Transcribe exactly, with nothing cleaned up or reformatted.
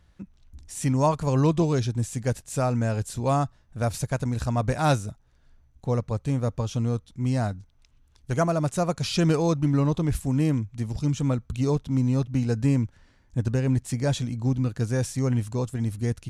סינואר כבר לא דורש את נסיגת צה"ל מהרצועה והפסקת המלחמה בעזה. כל הפרטים והפרשנויות מיד. וגם על המצב הקשה מאוד במלונות המפונים, דיווחים שם על פגיעות מיניות בילדים. נדבר עם נציגה של איגוד מרכזי הסיוע לנפגעות ולנפגעי תקיפה